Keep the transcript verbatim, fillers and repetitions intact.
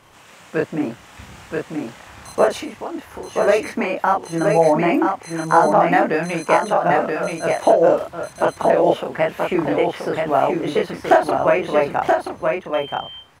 with me, with me. Well, she's wonderful. She wakes me up in the morning, up in the morning, and I not only get not only get Paul, but I also get a few licks as well. It's just a pleasant way to wake up. Pleasant way to wake up.